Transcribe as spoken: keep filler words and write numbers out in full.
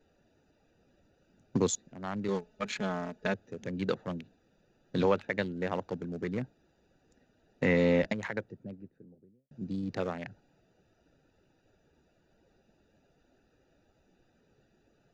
بص انا عندي ورشه بتاعت تنجيد افرنجي، اللي هو الحاجه اللي ليها علاقه بالموبيليا. آه، اي حاجه بتتنجد في الموبيليا دي تبع يعني.